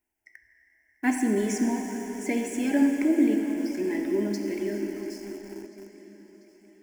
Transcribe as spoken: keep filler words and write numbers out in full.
Asimismo, se hicieron públicos en algunos periódicos.